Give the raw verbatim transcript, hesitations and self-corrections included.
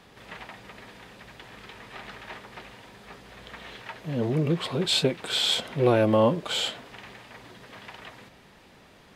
And what looks like six layer marks.